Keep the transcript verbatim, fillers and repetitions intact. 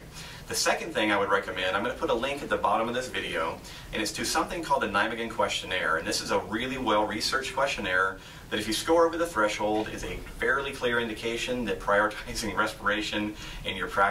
The second thing I would recommend, I'm going to put a link at the bottom of this video, and it's to something called the Nijmegen Questionnaire. And this is a really well-researched questionnaire that if you score over the threshold is a fairly clear indication that prioritizing respiration in your practice